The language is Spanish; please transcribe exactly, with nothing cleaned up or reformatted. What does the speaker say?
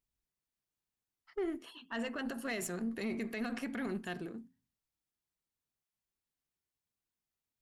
¿Hace cuánto fue eso? Te- Tengo que preguntarlo.